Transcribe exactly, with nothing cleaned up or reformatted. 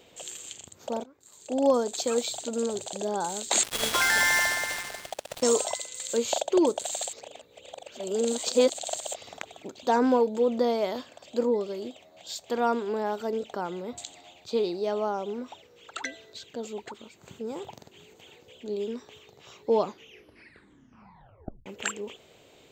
О, це ось тут, да. Це ось тут. Там буде другий з трьома огоньками. Це я вам скажу просто, ні? Блін. О. Я пойду.